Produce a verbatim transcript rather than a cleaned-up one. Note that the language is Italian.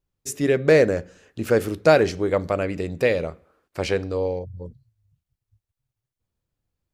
Gestire bene, li fai fruttare, ci puoi campare una vita intera facendo...